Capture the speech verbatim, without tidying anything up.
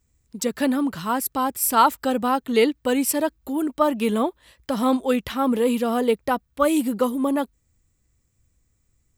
जखन हम घास पात साफ करबाक लेल परिसरक कोन पर गेलहुँ तँ हम ओहिठाम रहि रहल एकटा पैघ गहुमनक